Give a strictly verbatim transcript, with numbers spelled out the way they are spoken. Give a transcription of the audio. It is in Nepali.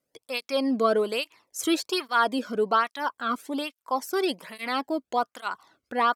एटेनबरोले सृष्टिवादीहरूबाट आफूले कसरी घृणाको पत्र प्राप्त